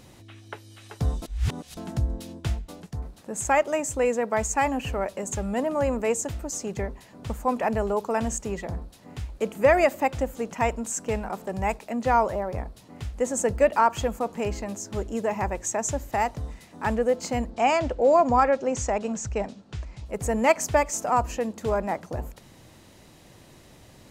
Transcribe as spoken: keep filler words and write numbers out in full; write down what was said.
The side lace laser by Cynosure is a minimally invasive procedure performed under local anesthesia. It very effectively tightens skin of the neck and jowl area. This is a good option for patients who either have excessive fat under the chin and or moderately sagging skin. It's the next best option to a neck lift.